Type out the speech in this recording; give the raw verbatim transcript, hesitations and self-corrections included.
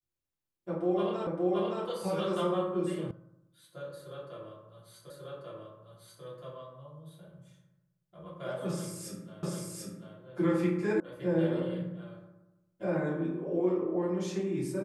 Ya bu Ama, oyunda, bu ama bu da oyunda para sıra tabanlı değil mi? kazanabiliyorsun. Sıra, sıra tabanlı. Sıra, sıra tabanlı. Sıra tabanlı olmasaymış. Ama Ya, s- performance s- yüklemelerde evet. grafikleri, e, Grafikleri iyi. Evet. yani o oyunun şeyi ise